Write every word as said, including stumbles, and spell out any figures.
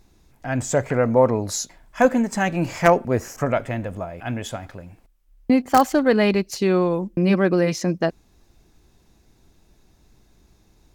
and circular models. How can the tagging help with product end of life and recycling? It's also related to new regulations that